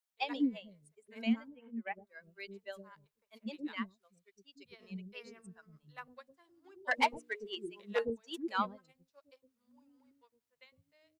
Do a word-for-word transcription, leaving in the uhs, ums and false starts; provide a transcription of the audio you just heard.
Emmy Haynes is the managing director of Bridgebill, an international strategic communications company. Her expertise includes deep knowledge